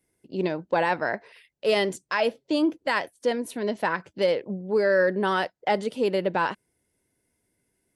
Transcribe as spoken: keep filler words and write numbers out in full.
you know, whatever. And I think that stems from the fact that we're not educated about